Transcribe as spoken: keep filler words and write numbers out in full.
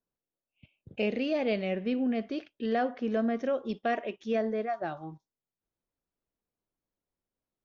Herriaren erdigunetik lau kilometro ipar-ekialdera dago.